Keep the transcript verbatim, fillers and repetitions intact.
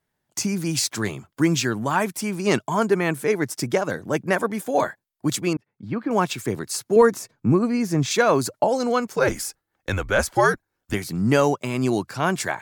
T V Stream brings your live T V and on-demand favorites together like never before, which means you can watch your favorite sports, movies, and shows all in one place. And the best part? There's no annual contract.